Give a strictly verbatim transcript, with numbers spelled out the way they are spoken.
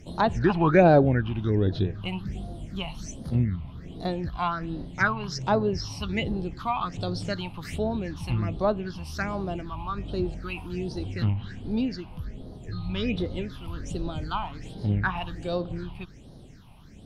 I, this what God wanted you to go right here. And yes. Mm. And um, I was I was submitting the craft. I was studying performance, and mm. my brother is a sound man, and my mom plays great music. And mm. music, major influence in my life. Mm. I had a girl group.